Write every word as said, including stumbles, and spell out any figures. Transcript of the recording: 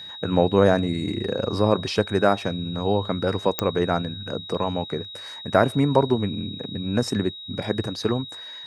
الموضوع يعني ظهر بالشكل ده عشان هو كان بقاله فترة بعيد عن الدراما وكده. انت عارف مين برضو من من الناس اللي بت- بحب تمثيلهم؟